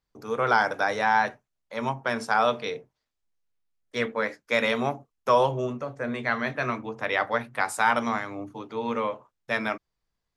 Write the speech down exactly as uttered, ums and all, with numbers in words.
futuro, la verdad ya hemos pensado que, que pues queremos todos juntos técnicamente, nos gustaría pues casarnos en un futuro, tener